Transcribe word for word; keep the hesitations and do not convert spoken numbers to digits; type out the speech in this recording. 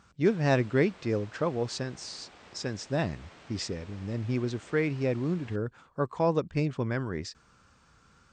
"You have had a great deal of trouble since since then," he said, and then he was afraid he had wounded her or called up painful memories.